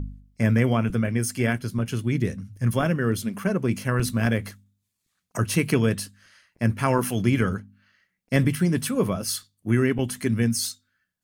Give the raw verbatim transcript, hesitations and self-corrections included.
And they wanted the Magnitsky Act as much as we did. And Vladimir was an incredibly charismatic, articulate, and powerful leader. And between the two of us, we were able to convince